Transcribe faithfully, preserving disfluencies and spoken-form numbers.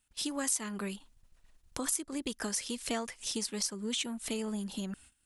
He was angry, possibly because he felt his resolution failing him.